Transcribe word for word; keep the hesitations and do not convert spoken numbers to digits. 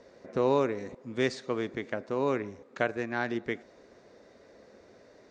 vescovi peccatori, cardinali peccatori,